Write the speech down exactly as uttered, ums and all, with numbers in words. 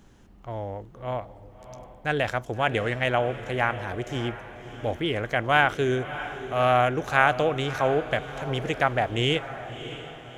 อ๋อก็นั่นแหละครับผมว่าเดี๋ยวยังไงเราพยายามหาวิธีบอกพี่เอกแล้วกันว่าคือเอ่อลูกค้าโต๊ะนี้เขาแบบถ้ามีพฤติกรรมแบบนี้